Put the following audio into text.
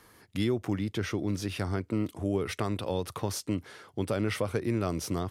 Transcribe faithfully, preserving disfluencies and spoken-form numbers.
Geopolitische Unsicherheiten, hohe Standortkosten und eine schwache Inlandsnachfrage